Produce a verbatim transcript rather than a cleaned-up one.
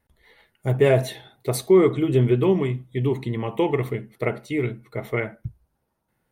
Опять, тоскою к людям ведомый, иду в кинематографы, в трактиры, в кафе.